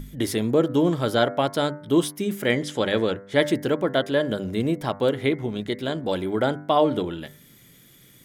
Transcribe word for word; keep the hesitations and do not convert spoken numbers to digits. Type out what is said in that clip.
December दोन हजार पांचांत दोस्ती फ्रेंड्स फॉरएव्हर ह्या चित्रपटांतल्यान नंदिनी थापर हे भुमिकेंतल्यान बॉलिवूडांत पावल दवरलें.